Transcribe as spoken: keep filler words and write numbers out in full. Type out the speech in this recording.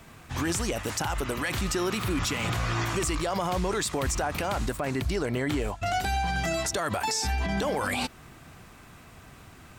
Grizzly at the top of the rec utility food chain. Visit Yamaha Motorsports dot com to find a dealer near you. Starbucks. Don't worry.